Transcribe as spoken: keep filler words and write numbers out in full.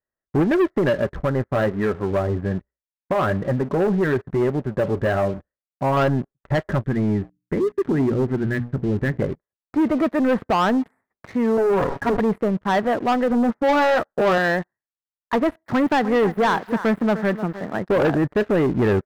We've never seen a twenty-five-year horizon fund, and the goal here is to be able to double down on tech companies basically over the next couple of decades. Do you think it's in response to companies staying private longer than before, or I guess twenty-five years, yeah, it's the first time I've heard something like that. Well, it's definitely, you know,